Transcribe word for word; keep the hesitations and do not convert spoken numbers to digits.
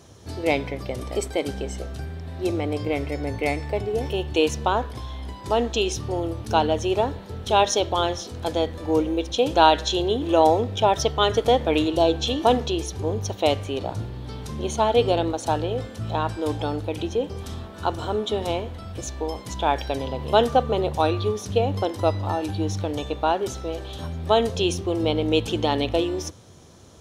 Grinder के अंदर। इस तरीके से ये मैंने ग्राइंडर में ग्राइंड कर लिया। एक तेज़पात, वन टीस्पून काला जीरा, चार से पाँच अदद गोल मिर्चें, दालचीनी, लौंग, चार से पाँच अदद बड़ी इलायची, वन टीस्पून सफ़ेद ज़ीरा। ये सारे गरम मसाले आप नोट डाउन कर लीजिए। अब हम जो है इसको स्टार्ट करने लगे। वन कप मैंने ऑयल यूज़ किया है। वन कप ऑयल यूज़ करने के बाद इसमें वन टीस्पून मैंने मेथी दाने का यूज़